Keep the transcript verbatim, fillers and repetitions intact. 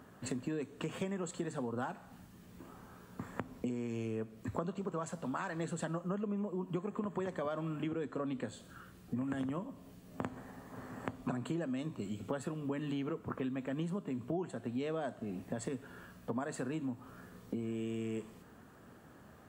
el sentido de qué géneros quieres abordar, eh, cuánto tiempo te vas a tomar en eso. O sea, no, no es lo mismo. Yo creo que uno puede acabar un libro de crónicas en un año tranquilamente y puede ser un buen libro porque el mecanismo te impulsa, te lleva, te, te hace tomar ese ritmo. Eh,